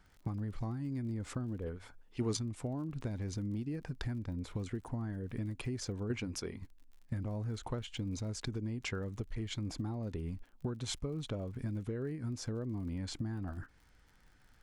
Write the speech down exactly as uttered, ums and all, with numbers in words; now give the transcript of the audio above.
On replying in the affirmative, he was informed that his immediate attendance was required in a case of urgency, and all his questions as to the nature of the patient's malady were disposed of in a very unceremonious manner.